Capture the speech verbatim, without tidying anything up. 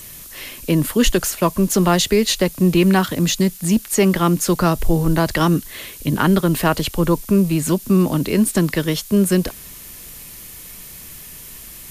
In Frühstücksflocken zum Beispiel steckten demnach im Schnitt siebzehn Gramm Zucker pro hundert Gramm. In anderen Fertigprodukten wie Suppen und Instantgerichten sind